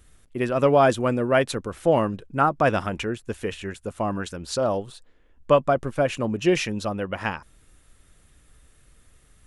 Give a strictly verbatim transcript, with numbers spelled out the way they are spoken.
It is otherwise when the rites are performed not by the hunters, the fishers, the farmers themselves, but by professional magicians on their behalf.